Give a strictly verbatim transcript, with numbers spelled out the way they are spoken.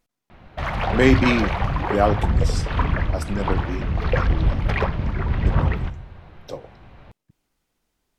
Maybe the alchemist has never been to